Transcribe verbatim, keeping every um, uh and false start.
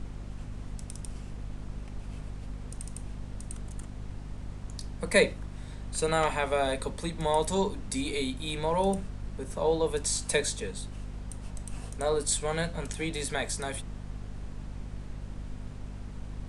Okay, so now I have a complete model, D A E model, with all of its textures. Now let's run it on three ds Max. Now if